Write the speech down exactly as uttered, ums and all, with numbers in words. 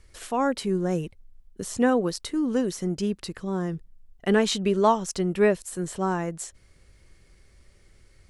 Far too late. The snow was too loose and deep to climb, and I should be lost in drifts and slides.